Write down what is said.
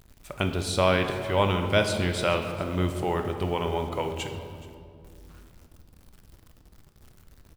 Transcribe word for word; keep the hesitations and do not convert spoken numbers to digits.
and decide if you want to invest in yourself and move forward with the one-on-one coaching.